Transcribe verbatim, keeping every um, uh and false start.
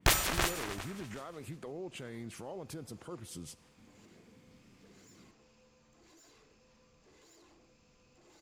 Literally, he just drive and keep the oil change for all intents and purposes.